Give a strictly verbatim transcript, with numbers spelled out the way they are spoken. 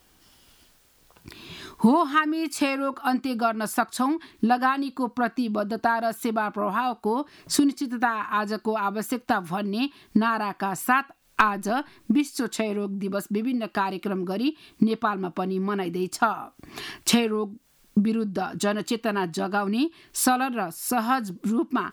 हो, हामी क्षयरोग अन्त्य गर्न सक्छौं। लगानीको प्रतिबद्धता र सेवा प्रभावको सुनिश्चितता आजको आवश्यकता भन्ने नाराका साथ आज विश्व क्षयरोग दिवस विभिन्न कार्यक्रम गरी नेपालमा पनि मनाइँदैछ। क्षयरोग विरुद्ध जनचेतना जगाउने सरल र सहज रूपमा